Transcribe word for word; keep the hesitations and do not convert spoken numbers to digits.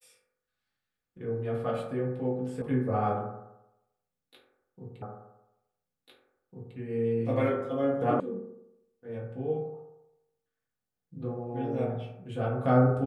Eu me afastei um pouco de ser privado, porque, porque Trabalha, trabalha por trabalho muito? é pouco, no, Verdade. já no cargo